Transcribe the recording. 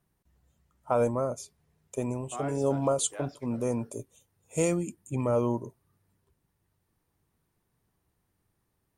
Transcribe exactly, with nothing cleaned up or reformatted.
Además, tenía un sonido más contundente, heavy y maduro.